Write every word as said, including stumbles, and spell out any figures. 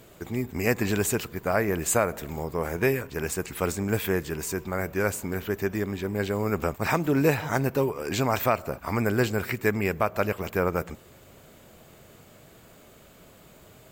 مئات الجلسات القطاعية اللي صارت في الموضوع هذايا، جلسات الفرز الملفات، جلسات معناها دراسة الملفات هذه من جميع جوانبها. والحمد لله عندنا تو الجمعة الفارطة عملنا اللجنة الختامية بعد تعليق الاعتراضات.